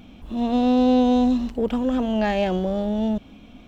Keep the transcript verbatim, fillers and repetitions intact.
กูต้องทำไงอ่ะมึง